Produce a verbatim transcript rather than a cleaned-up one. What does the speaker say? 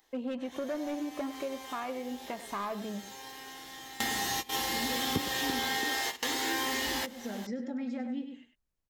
E rir de tudo ao mesmo tempo que ele faz, a gente já sabe. Eu também já vi